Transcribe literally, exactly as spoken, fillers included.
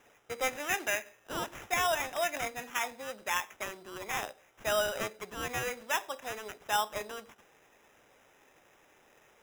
Because remember, each cell in an organism has the exact same D N A. So if the D N A is replicating itself, it needs